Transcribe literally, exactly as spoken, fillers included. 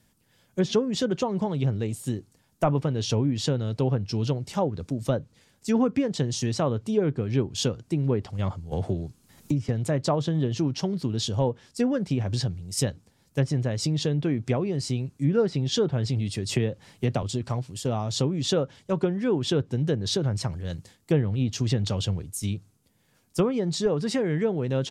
而手语社的状况也很类似，大部分的手语社呢都很着重跳舞的部分，几乎会变成学校的第二个热舞社，定位同样很模糊。以前在招生人数充足的时候，这些问题还不是很明显，但现在新生对于表演型、娱乐型社团兴趣缺缺，也导致康复社啊、手语社要跟热舞社等等的社团抢人，更容易出现招生危机。总而言之哦，这些人认为呢，